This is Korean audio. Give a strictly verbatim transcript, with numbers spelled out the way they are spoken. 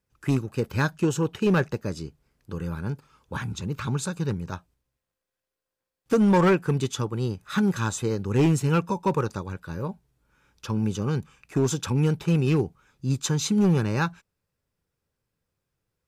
귀국해 대학 교수로 퇴임할 때까지 노래와는 완전히 담을 쌓게 됩니다. 뜬모를 금지 처분이 한 가수의 노래 인생을 꺾어버렸다고 할까요? 정미조는 교수 정년 퇴임 이후 이천십육 년에야